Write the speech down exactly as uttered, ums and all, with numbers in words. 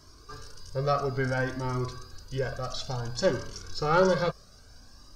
and that would be rate mode. Yeah, that's fine too. So I only have